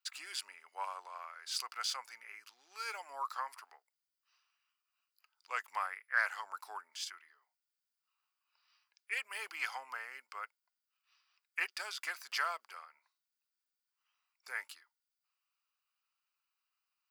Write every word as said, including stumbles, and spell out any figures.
Excuse me while I slip into something a little more comfortable, like my at-home recording studio. It may be homemade, but it does get the job done. Thank you.